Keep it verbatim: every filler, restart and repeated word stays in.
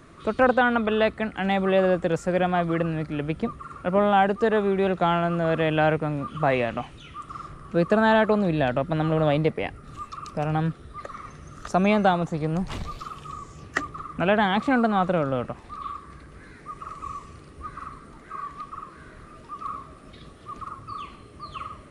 തൊട്ടടുത്താണ് bell icon enable ചെയ്ത് രസകരമായ വീഡിയോ നിങ്ങൾക്ക് ലഭിക്കും. അപ്പോൾ അടുത്തൊരു വീഡിയോയിൽ കാണുന്നവരെ എല്ലാവർക്കും ബൈ കേട്ടോ. അപ്പോൾ ഇത്ര നേരമായിട്ടൊന്നും ഇല്ല കേട്ടോ. അപ്പം നമ്മളിവിടെ വൈൻഡപ്പ് ചെയ്യാം, കാരണം സമയം താമസിക്കുന്നു. നല്ലൊരു ആക്ഷൻ ഉണ്ടെന്ന് മാത്രമേ ഉള്ളൂ കേട്ടോ.